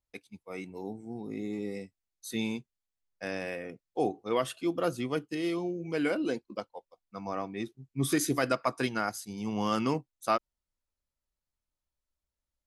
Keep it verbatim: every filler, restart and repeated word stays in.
técnico aí novo e sim, é, pô, eu acho que o Brasil vai ter o melhor elenco da Copa, na moral mesmo. Não sei se vai dar pra treinar assim em um ano, sabe?